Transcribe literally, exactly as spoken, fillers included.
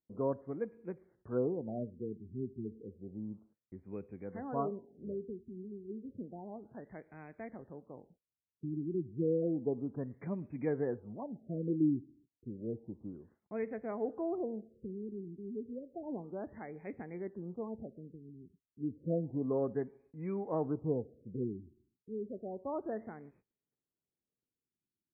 God's word. Let's, let's pray and ask God to help us as we read His word together. What a joy that we can come together as one family to worship you. We thank you, Lord, that you are with us today.